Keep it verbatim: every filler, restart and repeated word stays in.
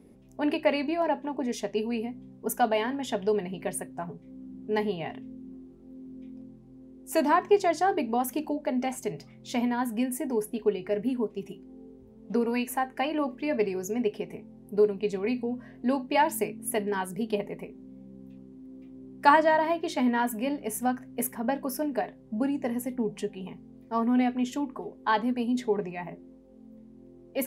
उनके करीबी और अपनों को जो क्षति हुई है उसका बयान मैं शब्दों में नहीं कर सकता हूं। नहीं यार। सिद्धार्थ की चर्चा बिग बॉस की को कंटेस्टेंट शहनाज गिल से दोस्ती को लेकर भी होती थी। दोनों एक साथ कई लोकप्रिय वीडियोस में दिखे थे। दोनों की जोड़ी को लोग प्यार से सिदनाज भी कहते थे। कहा जा रहा है कि शहनाज गिल इस वक्त इस खबर को सुनकर बुरी तरह से टूट चुकी हैं और उन्होंने अपनी शूट को आधे में ही छोड़ दिया है।